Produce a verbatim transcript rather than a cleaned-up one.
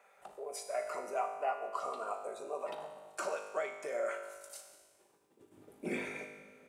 Once that comes out, that will come out. There's another clip right there.